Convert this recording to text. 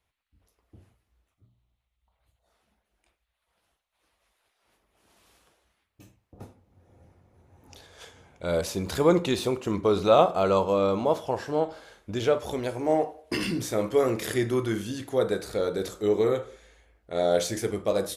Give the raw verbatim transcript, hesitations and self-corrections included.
Euh, c'est une très bonne question que tu me poses là. Alors euh, moi franchement, déjà premièrement, c'est un peu un credo de vie quoi d'être euh, d'être heureux. Euh, je sais que ça peut paraître